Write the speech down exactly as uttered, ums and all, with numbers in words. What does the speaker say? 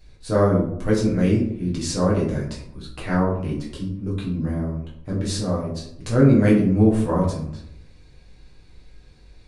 So presently he decided that it was cowardly to keep looking round, and besides, it only made him more frightened.